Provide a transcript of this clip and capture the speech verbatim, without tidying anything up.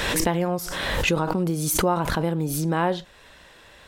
expérience, je raconte des histoires à travers mes images.